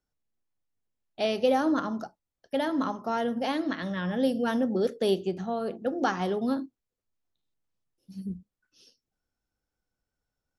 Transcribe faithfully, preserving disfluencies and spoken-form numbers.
Ê, cái đó mà ông cái đó mà ông coi luôn, cái án mạng nào nó liên quan đến bữa tiệc thì thôi đúng bài luôn á.